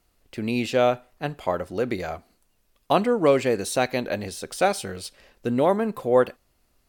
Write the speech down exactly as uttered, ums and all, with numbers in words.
Tunisia, and part of Libya. Under Roger the Second and his successors, the Norman court